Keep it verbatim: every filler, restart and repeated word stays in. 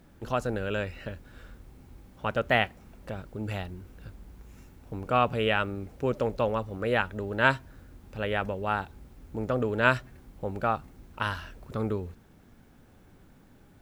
ข้อเสนอเลยหอแต๋วแตกกับคุณแผนครับผมก็พยายามพูดตรงๆว่าผมไม่อยากดูนะภรรยาบอกว่ามึงต้องดูนะผมก็อ่ากูต้องดู